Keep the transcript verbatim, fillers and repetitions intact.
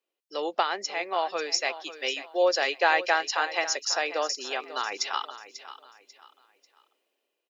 老闆請我去石硤尾窩仔街間餐廳食西多士飲奶茶。